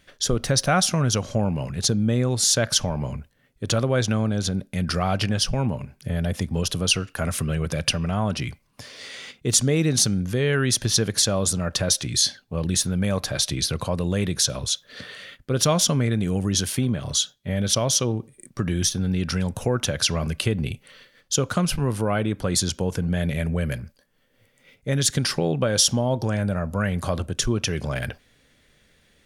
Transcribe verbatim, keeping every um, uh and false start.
So testosterone is a hormone. It's a male sex hormone. It's otherwise known as an androgynous hormone, and I think most of us are kind of familiar with that terminology. It's made in some very specific cells in our testes, well, at least in the male testes. They're called the Leydig cells. But it's also made in the ovaries of females, and it's also produced in the adrenal cortex around the kidney. So it comes from a variety of places, both in men and women. And it's controlled by a small gland in our brain called the pituitary gland.